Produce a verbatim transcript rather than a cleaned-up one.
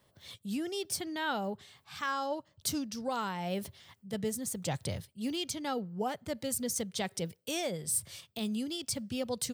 You need to know how to drive the business objective. You need to know what the business objective is, and you need to be able to